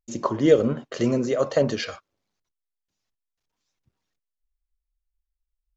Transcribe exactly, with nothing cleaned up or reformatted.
gestikulieren, klingen sie authentischer.